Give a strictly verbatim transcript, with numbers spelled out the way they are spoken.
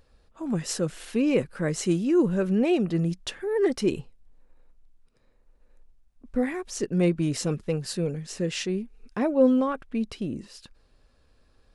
"Oh, my Sophia," cries he, "you have named an eternity." "Perhaps it may be something sooner," says she. "I will not be teased."